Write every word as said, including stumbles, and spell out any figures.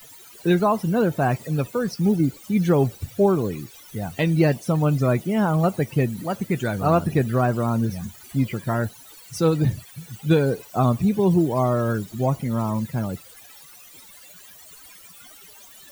There's also another fact. In the first movie, he drove poorly. Yeah. And yet someone's like, yeah, I'll let the kid... Let the kid drive around. I'll let the kid drive around this yeah. future car. So the, the um, people who are walking around kind of like...